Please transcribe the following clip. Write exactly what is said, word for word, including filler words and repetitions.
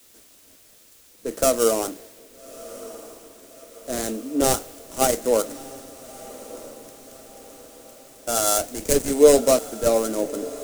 the cover on and not high torque. Uh, because you will bust the Delrin open.